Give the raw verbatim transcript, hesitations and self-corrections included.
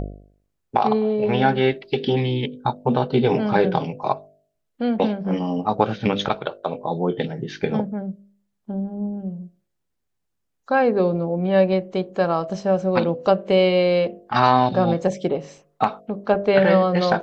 まあ、お土ええ産的に函館でも買えうんうん。たのか、うんうね、あんうん。の、函館の近くだったのか覚えてないですけど。うんうん。うん。北海道のお土産って言ったら、私はすごはい。い六花亭がめっあちゃ好きです。あ、あ、六花亭あれでしたっのあの、